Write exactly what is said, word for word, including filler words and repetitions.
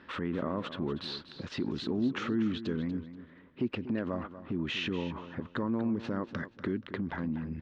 Frida afterwards that it was all True's doing. He could never, he was sure, have gone on without that good companion.